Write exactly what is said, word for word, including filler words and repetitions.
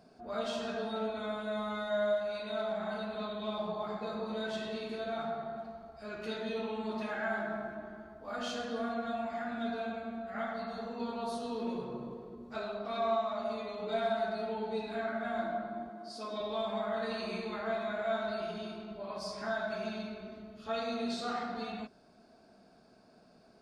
وأشهد أن لا إله إلا الله وحده لا شريك له الكبير المتعال، وأشهد أن محمدًا عبده ورسوله القائل بادروا بالأعمال صلى الله عليه وعلى آله وأصحابه خير صحبه.